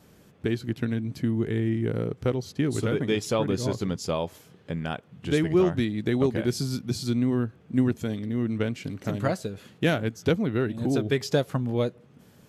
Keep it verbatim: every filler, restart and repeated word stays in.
basically turn it into a uh, pedal steel. Which so I they, think they sell the awesome. system itself and not just they the will be. They will okay. be. This is this is a newer newer thing, a newer invention. It's kind impressive. Of. Yeah, it's definitely very and cool. It's a big step from what